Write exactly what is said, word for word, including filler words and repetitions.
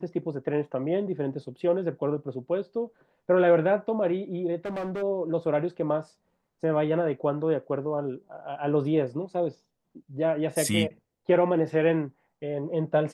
tipos de trenes también, diferentes opciones de acuerdo al presupuesto, pero la verdad tomaría, iré tomando los horarios que más se vayan adecuando de acuerdo al, a, a los días, ¿no? ¿Sabes? Ya, ya sea sí. que quiero amanecer en, en, en tal